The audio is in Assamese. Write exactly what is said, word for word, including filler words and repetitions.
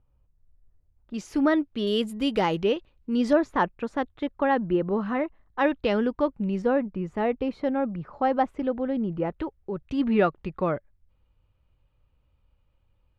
কিছুমান পিএইচডি গাইডে নিজৰ ছাত্ৰ ছাত্ৰীক কৰা ব্যৱহাৰ আৰু তেওঁলোকক নিজৰ ডিচাৰ্টেশ্যনৰ বিষয় বাছি ল'বলৈ নিদিয়াটো অতি বিৰক্তিকৰ।